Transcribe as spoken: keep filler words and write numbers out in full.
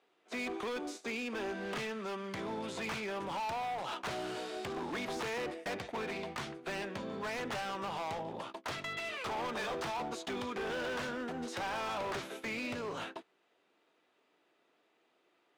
He put semen in the museum hall, reached said equity, then ran down the hall. Cornell taught the students how to feel.